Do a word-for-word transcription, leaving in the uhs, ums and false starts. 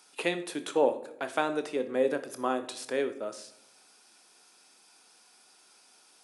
He came to talk. I found that he had made up his mind to stay with us.